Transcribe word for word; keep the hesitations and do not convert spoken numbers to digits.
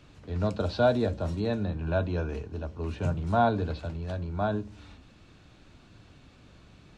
en otras áreas también, en el área de, de la producción animal, de la sanidad animal.